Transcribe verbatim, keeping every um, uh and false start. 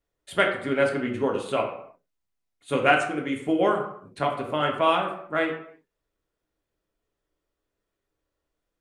expected to, and that's going to be Georgia Southern. So that's going to be four. Tough to find five, right?